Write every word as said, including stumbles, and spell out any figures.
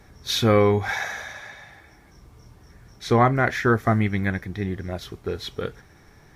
So, so I'm not sure if I'm even going to continue to mess with this, but